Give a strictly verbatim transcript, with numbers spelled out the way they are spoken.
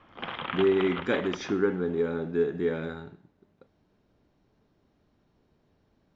they guide the children when they are they they are